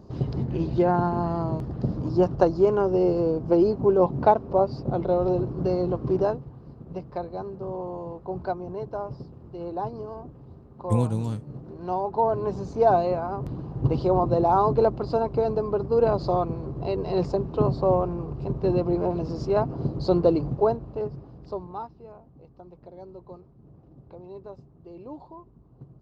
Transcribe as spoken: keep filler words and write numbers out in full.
y ya, y ya está lleno de vehículos, carpas alrededor del, del hospital, descargando con camionetas del año, con, đúng rồi, đúng rồi. no con necesidades, ¿eh? Dejemos de lado que las personas que venden verduras son en, en el centro son gente de primera necesidad, son delincuentes, son mafias, están descargando con camionetas de lujo